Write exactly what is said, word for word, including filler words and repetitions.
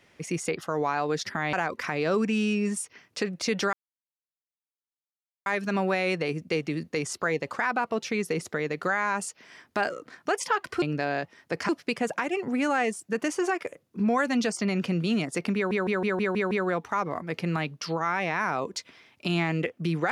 Boise State for a while was trying to cut out coyotes to, to drive drive them away. They they do they spray the crabapple trees, they spray the grass. But let's talk putting the the coop, because I didn't realize that this is like more than just an inconvenience. It can be a real real real real real real problem. It can like dry out and be